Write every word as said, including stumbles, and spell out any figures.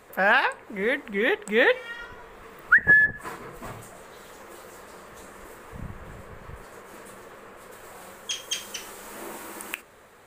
Ah, good, good, good.